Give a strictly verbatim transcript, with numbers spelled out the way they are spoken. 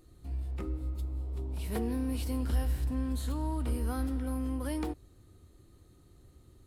Ich wende mich den Kräften zu, die Wandlung bringt.